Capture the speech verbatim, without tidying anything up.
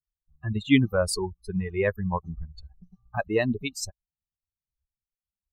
and is universal to nearly every modern printer. At the end of each section,